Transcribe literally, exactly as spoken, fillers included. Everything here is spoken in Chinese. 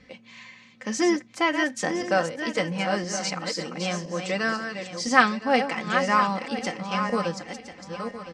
可是在这整个一整天二十四小时里面，我觉得时常会感觉到一整天过得怎么